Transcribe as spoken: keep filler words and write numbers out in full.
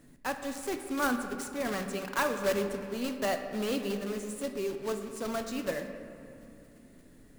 After six months of experimenting, I was ready to believe that maybe the Mississippi wasn't so much either.